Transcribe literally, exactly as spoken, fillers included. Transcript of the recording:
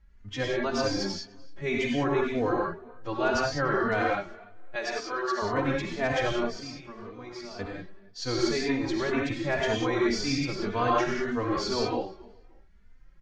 Object lessons, page forty-four, the last paragraph. As the birds are ready to catch up the seed from the wayside, so Satan is ready to catch away the seeds of divine truth from the soul.